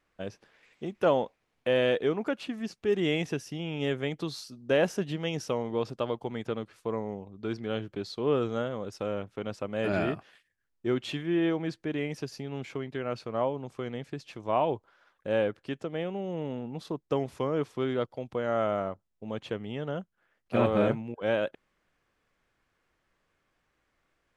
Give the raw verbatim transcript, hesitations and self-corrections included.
Mas, então, é, eu nunca tive experiência assim em eventos dessa dimensão, igual você estava comentando que foram dois milhões de pessoas, né? Essa, foi nessa média aí. É. Eu tive uma experiência assim num show internacional, não foi nem festival, é, porque também eu não, não sou tão fã, eu fui acompanhar uma tia minha, né? Que ela é, Aham. mu- é